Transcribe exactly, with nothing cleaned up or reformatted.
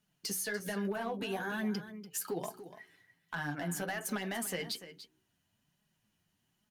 to serve them well beyond school. Um, and so that's my message.